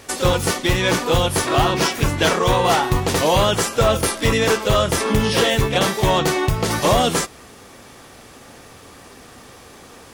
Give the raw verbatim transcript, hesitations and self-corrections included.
Тот перевертот с бабушкой здорово. Вот тот перевертот скушает компот. Вот